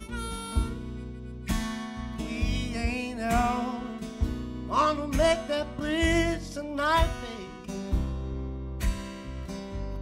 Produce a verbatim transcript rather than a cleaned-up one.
We ain't out gonna make that bridge tonight, baby.